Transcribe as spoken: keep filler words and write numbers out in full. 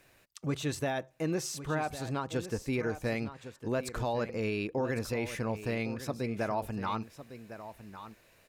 which is that, and this which perhaps is, that, is not just a theater thing, a let's theater call thing. it a organizational it a thing, organizational something that often thing, non something that often non